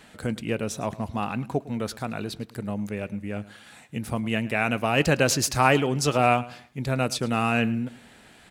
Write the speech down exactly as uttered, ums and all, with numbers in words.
könnt ihr das auch nochmal angucken. Das kann alles mitgenommen werden. Wir informieren gerne weiter. Das ist Teil unserer internationalen